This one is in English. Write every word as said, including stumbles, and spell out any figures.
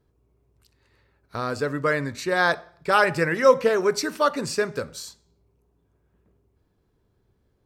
Uh, is everybody in the chat? Coddington, are you okay? What's your fucking symptoms?